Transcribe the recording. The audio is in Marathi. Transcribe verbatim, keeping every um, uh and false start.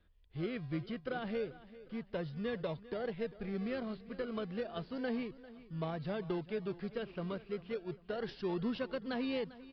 हे विचित्र आहे की तज्ञ डॉक्टर हे प्रीमियर हॉस्पिटल मधले असूनही माझ्या डोकेदुखीच्या समस्येचे उत्तर शोधू शकत नाहीयेत.